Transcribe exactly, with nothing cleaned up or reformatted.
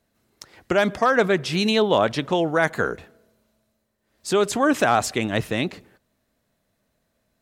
But I'm part of a genealogical record. So it's worth asking, I think,